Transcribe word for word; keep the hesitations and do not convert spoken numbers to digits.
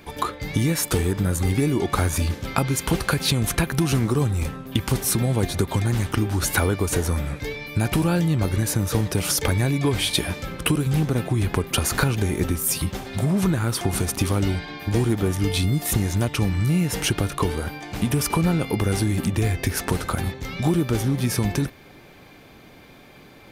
Jest to jedna z niewielu okazji, aby spotkać się w tak dużym gronie i podsumować dokonania klubu z całego sezonu. Naturalnie magnesem są też wspaniali goście, których nie brakuje podczas każdej edycji. Główne hasło festiwalu Góry bez ludzi nic nie znaczą nie jest przypadkowe i doskonale obrazuje ideę tych spotkań. Góry bez ludzi są tylko